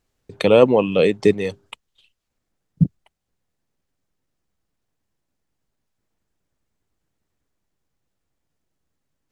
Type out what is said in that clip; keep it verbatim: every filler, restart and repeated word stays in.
الكلام ولا ايه الدنيا؟